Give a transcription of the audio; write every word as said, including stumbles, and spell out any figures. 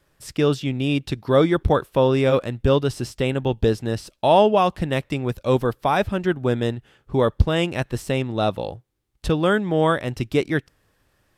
skills you need to grow your portfolio and build a sustainable business, all while connecting with over five hundred women who are playing at the same level. To learn more and to get your